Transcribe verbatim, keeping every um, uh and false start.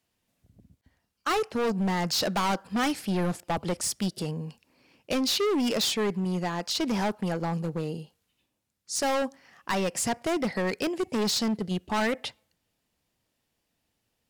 I told Madge about my fear of public speaking, and she reassured me that she'd help me along the way. So I accepted her invitation to be part